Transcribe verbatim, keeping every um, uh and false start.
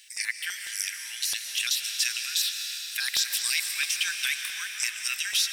Actor, the rules, just the ten of us. Facts of life, Webster, Night Court, and others.